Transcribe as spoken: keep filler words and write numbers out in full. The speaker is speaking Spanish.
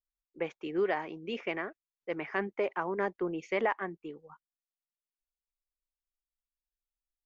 vestidura indígena semejante a una tunicela antigua.